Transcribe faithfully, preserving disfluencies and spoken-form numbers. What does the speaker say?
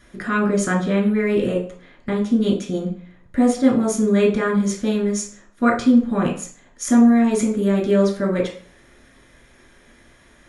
Congress on January eighth, nineteen eighteen, President Wilson laid down his famous fourteen points, summarizing the ideals for which